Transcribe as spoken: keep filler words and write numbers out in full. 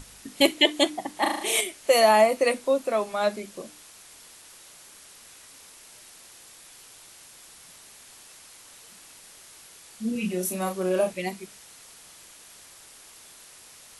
Te da estrés postraumático. Uy, yo sí me acuerdo de las penas que...